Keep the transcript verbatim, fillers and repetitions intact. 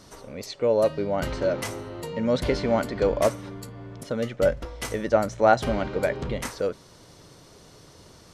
So when we scroll up, we want it to, in most cases, we want it to go up some image, but if it's on its last one, we want to go back to the beginning. So